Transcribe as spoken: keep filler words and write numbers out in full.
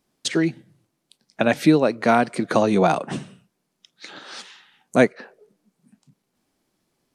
ministry, and I feel like God could call you out. Like,